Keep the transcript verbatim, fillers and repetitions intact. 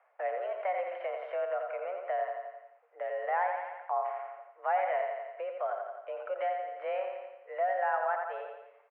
A new television show documented the life of various people, including J. Lelawati,